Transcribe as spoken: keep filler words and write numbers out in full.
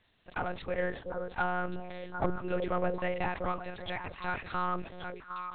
I'm on Twitter. Um, I'm going to my website at wrong answer jackets dot com.